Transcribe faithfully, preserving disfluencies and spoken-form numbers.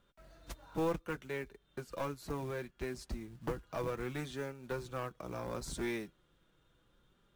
Pork cutlet is also very tasty, but our religion does not allow us to eat.